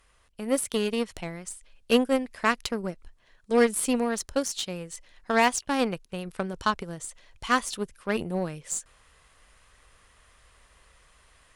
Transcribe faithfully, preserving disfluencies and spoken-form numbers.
In this gaiety of Paris, England cracked her whip. Lord Seymour's post-chaise, harassed by a nickname from the populace, passed with great noise.